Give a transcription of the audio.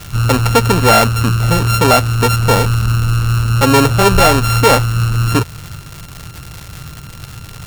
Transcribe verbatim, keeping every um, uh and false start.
and click and drag to point select this point, and then hold down Shift